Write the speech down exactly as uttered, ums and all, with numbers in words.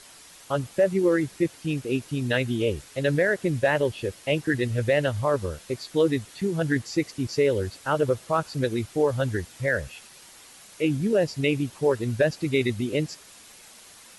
On February fifteenth eighteen ninety-eight, an American battleship, anchored in Havana Harbor, exploded. two hundred sixty sailors, out of approximately four hundred, perished. A U S Navy court investigated the incident.